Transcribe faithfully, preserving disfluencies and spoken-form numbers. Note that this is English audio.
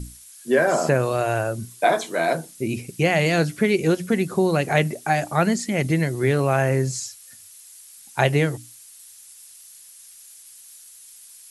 Yeah. So um, that's rad. Yeah, yeah, it was pretty. It was pretty cool. Like I, I honestly, I didn't realize. I didn't